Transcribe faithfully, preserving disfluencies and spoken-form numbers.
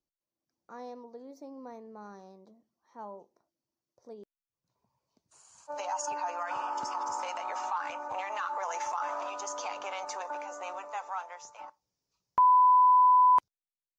I am losing my mind. Help. Please. They ask you how you are, you just have to say that you're fine when you're not really fine, but you just can't get into it because they would never understand.